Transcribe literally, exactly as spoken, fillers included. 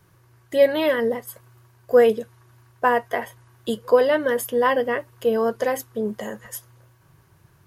Tiene alas, cuello, patas y cola más larga que otras pintadas.